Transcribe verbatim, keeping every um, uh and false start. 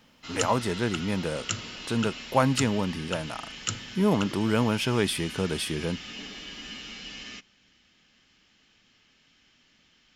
了解这里面的真的关键问题在哪。因为我们读人文社会学科的学生